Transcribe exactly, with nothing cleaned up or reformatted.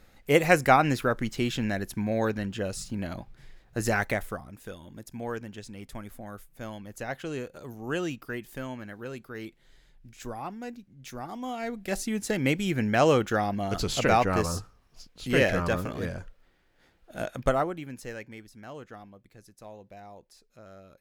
it has gotten this reputation that it's more than just, you know, a Zac Efron film. It's more than just an A twenty-four film. It's actually a, a really great film and a really great drama, drama, I would guess you would say, maybe even melodrama. It's a straight about drama. This. Straight yeah, drama. Definitely. Yeah. Uh, but I would even say like maybe it's a melodrama because it's all about, uh,